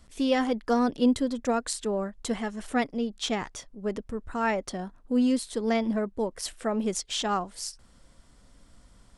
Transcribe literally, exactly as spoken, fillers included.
Thea had gone into the drugstore to have a friendly chat with the proprietor who used to lend her books from his shelves.